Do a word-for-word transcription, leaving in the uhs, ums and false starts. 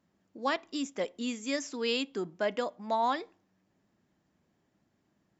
what is the easiest way to Bedok Mall